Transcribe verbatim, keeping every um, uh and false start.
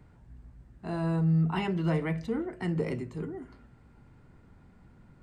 Um, I am the director and the editor.